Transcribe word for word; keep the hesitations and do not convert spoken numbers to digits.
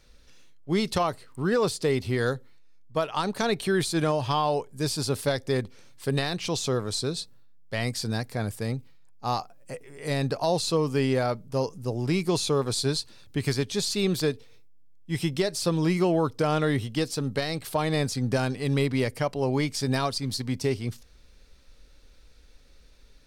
We talk real estate here, but I'm kind of curious to know how this has affected financial services, banks and that kind of thing, uh, and also the, uh, the the legal services, because it just seems that you could get some legal work done or you could get some bank financing done in maybe a couple of weeks, and now it seems to be taking